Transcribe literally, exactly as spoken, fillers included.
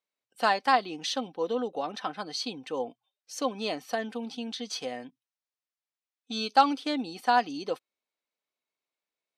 在带领圣伯多禄广场上的信众诵念三中经之前，以当天弥撒礼仪的